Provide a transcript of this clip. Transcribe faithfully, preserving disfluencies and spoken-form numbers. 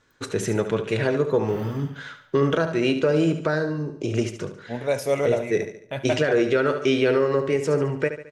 usted, sino porque es algo como un, un rapidito ahí, pan y listo. Un resuelve la vida. Este, y claro, y yo no, y yo no, no pienso en un perro